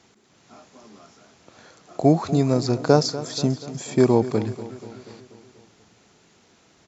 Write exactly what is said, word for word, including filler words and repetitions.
кухни на заказ в симферополе